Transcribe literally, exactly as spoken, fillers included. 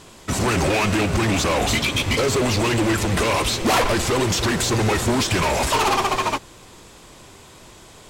Friend Juandale Pringle's house. As I was running away from cops, I fell and scraped some of my foreskin off.